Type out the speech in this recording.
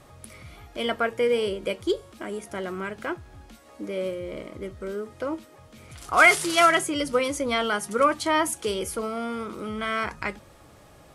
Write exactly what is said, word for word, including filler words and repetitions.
En la parte de, de aquí, ahí está la marca de, del producto. Ahora sí, ahora sí les voy a enseñar las brochas, que son una